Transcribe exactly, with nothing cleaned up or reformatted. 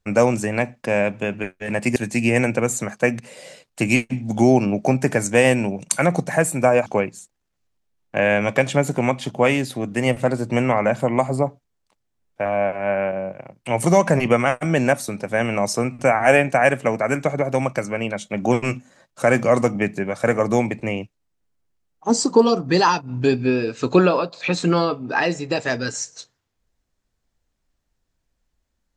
داونز هناك آه، ب- ب- بنتيجة بتيجي هنا انت بس محتاج تجيب جون وكنت كسبان، وانا كنت حاسس ان ده هيحصل كويس. آه، ما كانش ماسك الماتش كويس والدنيا فلتت منه على اخر لحظة. ف- المفروض هو كان يبقى مأمن نفسه، انت فاهم ان اصلا انت عارف انت عارف لو اتعادلت واحد واحد هم الكسبانين عشان الجون خارج ارضك، بتبقى خارج ارضهم باتنين. حس كولر بيلعب ب... ب... في كل اوقات تحس ان هو عايز يدافع بس.